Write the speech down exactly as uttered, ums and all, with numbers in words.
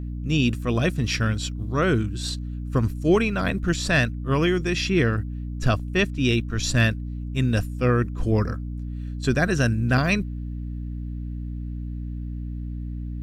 need for life insurance rose from forty-nine percent earlier this year to fifty-eight percent in the third quarter. So that is a nine